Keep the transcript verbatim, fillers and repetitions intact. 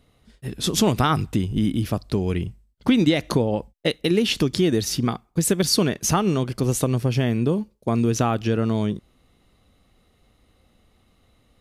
Eh, so, sono tanti i, i fattori. Quindi ecco, è, è lecito chiedersi, ma queste persone sanno che cosa stanno facendo quando esagerano?